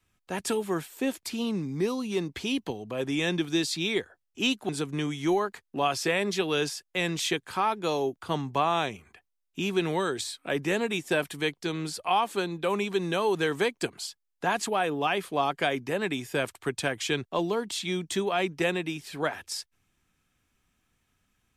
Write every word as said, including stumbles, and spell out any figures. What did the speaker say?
That's over fifteen million people by the end of this year, equals of New York, Los Angeles, and Chicago combined. Even worse, identity theft victims often don't even know they're victims. That's why LifeLock Identity Theft Protection alerts you to identity threats.